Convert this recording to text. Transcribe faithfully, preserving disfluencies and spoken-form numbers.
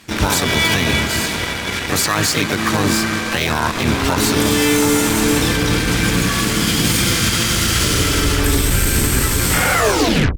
possible things, precisely because they are impossible.